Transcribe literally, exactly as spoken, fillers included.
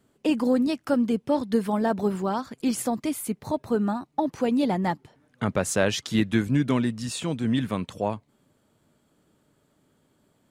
Égrognés comme des porcs devant l'abreuvoir, il sentait ses propres mains empoigner la nappe. Un passage qui est devenu dans l'édition deux mille vingt-trois